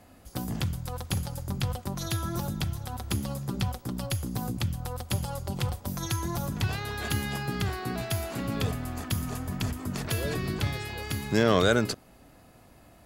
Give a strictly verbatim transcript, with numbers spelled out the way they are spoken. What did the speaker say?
No, that entire